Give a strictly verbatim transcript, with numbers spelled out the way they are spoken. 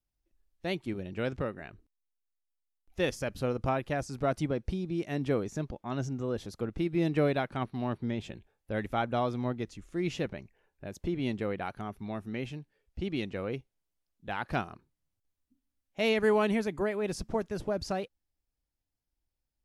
Thank you and enjoy the program. This episode of the podcast is brought to you by P B and Joey. Simple, honest, and delicious. Go to P B and Joey dot com for more information. thirty-five dollars or more gets you free shipping. That's P B and Joey dot com for more information. P B and Joey dot com. Hey everyone, here's a great way to support this website